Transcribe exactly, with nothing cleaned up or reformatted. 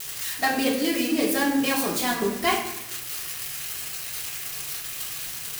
Đặc biệt lưu ý người dân đeo khẩu trang đúng cách.